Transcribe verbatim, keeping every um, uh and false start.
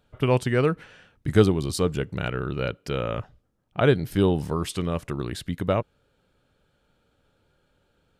it all together because it was a subject matter that uh, I didn't feel versed enough to really speak about.